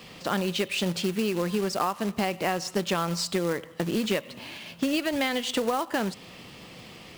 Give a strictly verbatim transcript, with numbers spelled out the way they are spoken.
on Egyptian T V, where he was often pegged as the Jon Stewart of Egypt. He even managed to welcome